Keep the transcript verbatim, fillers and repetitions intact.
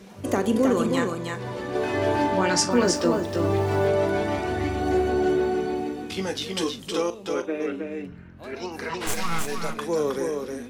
di Bologna. Buon ascolto. Prima di tutto vorrei ringraziare da cuore